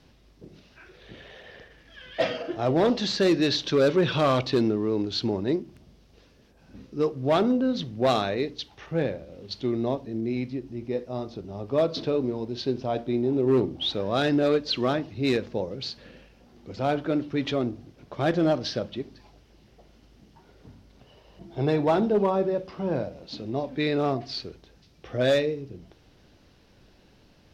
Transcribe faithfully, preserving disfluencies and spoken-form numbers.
I want to say this to every heart in the room this morning that wonders why its prayers do not immediately get answered. Now, God's told me all this since I've been in the room, so I know it's right here for us, because I was going to preach on quite another subject. And they wonder why their prayers are not being answered. Prayed and